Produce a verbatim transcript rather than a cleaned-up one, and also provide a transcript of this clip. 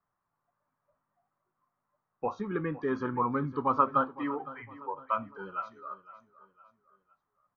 Posiblemente es el monumento más atractivo e importante de la ciudad.